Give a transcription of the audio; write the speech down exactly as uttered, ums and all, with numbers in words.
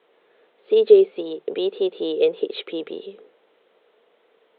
C J C, B T T and H P B.